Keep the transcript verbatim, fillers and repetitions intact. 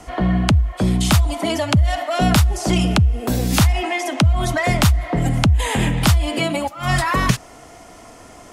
Show me things I've never seen. Hey, Mister Postman, can you give me what I